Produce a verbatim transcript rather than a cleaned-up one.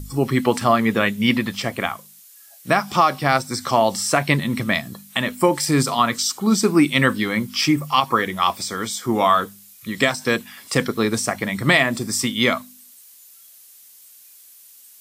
multiple people telling me that I needed to check it out. That podcast is called Second in Command, and it focuses on exclusively interviewing chief operating officers who are, you guessed it, typically the second in command to the C E O.